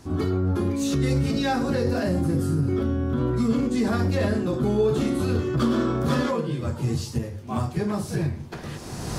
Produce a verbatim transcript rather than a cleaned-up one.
刺激にあふれた演説、軍事派遣の口実、テロには決して負けません。